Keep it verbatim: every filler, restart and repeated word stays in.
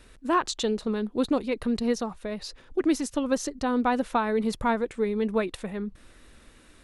That gentleman was not yet come to his office. Would Missus Tulliver sit down by the fire in his private room and wait for him?